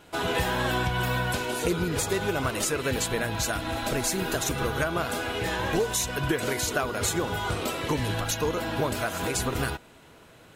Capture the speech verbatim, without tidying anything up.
El Ministerio El Amanecer de la Esperanza presenta su programa Voz de Restauración con el pastor Juan Radamés Fernández.